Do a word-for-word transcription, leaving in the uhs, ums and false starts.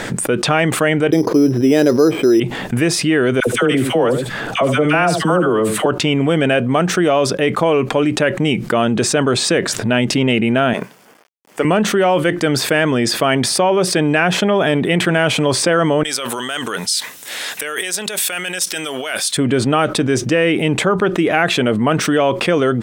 the time frame that includes the anniversary this year, the thirty-fourth, of the mass murder of fourteen women at Montreal's École Polytechnique on December sixth, nineteen eighty-nine. The Montreal victims' families find solace in national and international ceremonies of remembrance. There isn't a feminist in the West who does not to this day interpret the action of Montreal killer